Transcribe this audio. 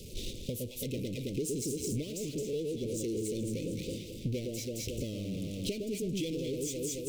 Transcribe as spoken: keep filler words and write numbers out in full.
Again, again, this is not going to say the same thing. That um, capitalism generates